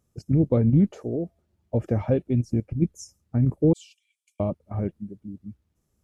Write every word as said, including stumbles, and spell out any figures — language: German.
ist nur bei Lütow auf der Halbinsel Gnitz ein Großstadtrat erhalten geblieben.